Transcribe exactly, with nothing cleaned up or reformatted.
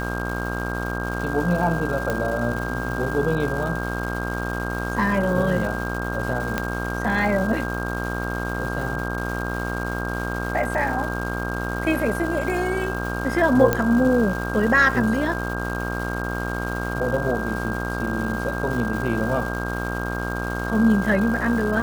Thì bốn người ăn thì là phải là bốn mươi nghìn đúng không? Sai rồi. Tại sao nhỉ? Sai rồi. Tại sao? Tại sao? Thì phải suy nghĩ đi. Được chưa? Một thằng mù với ba thằng điếc. Một thằng mù thì, thì, thì sẽ không nhìn thấy gì đúng không? Không nhìn thấy nhưng vẫn ăn được.